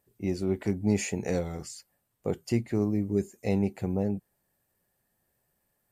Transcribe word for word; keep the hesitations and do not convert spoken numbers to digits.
is recognition errors, particularly with any command